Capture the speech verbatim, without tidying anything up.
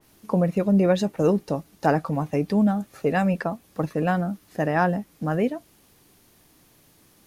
Comerció con diversos productos, tales como aceitunas, cerámica, porcelana, cereales, madera.